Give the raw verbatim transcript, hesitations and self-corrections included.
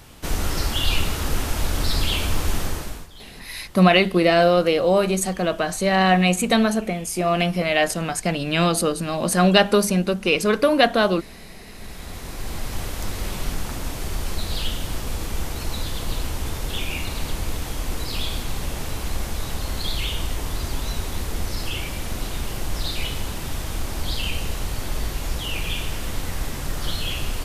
Tomar el cuidado de, oye, sácalo a pasear, necesitan más atención, en general son más cariñosos, ¿no? O sea, un gato siento que, sobre todo un gato adulto,